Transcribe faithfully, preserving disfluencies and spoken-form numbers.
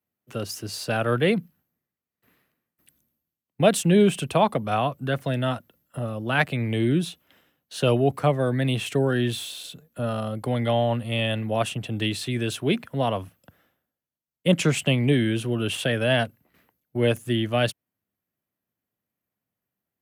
thus this Saturday. Much news to talk about, definitely not uh, lacking news. So we'll cover many stories uh, going on in Washington, D C this week. A lot of interesting news, we'll just say that, with the Vice